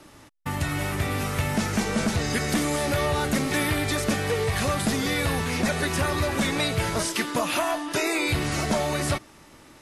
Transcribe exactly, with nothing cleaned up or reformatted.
You're doing all I can do just to be close to you. Every time that we meet, I skip a heartbeat. Always